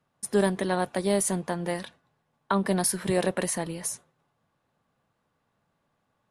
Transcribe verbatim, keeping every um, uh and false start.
Durante la batalla de Santander, aunque no sufrió represalias.